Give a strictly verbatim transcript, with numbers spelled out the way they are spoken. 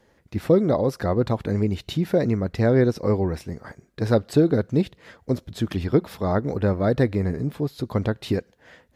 Die folgende Ausgabe taucht ein wenig tiefer in die Materie des Euro-Wrestling ein. Deshalb zögert nicht, uns bezüglich Rückfragen oder weitergehenden Infos zu kontaktieren.